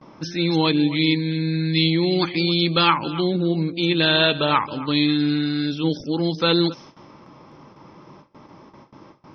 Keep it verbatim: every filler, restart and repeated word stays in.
والجن يوحي بعضهم إلى بعض زخرف القول